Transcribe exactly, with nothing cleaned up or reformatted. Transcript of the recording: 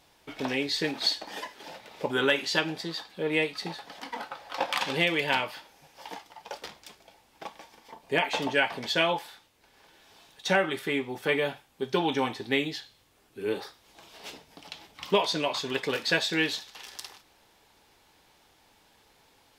these since probably the late seventies, early eighties. And here we have the Action Jack himself, a terribly feeble figure with double jointed knees. Ugh. Lots and lots of little accessories.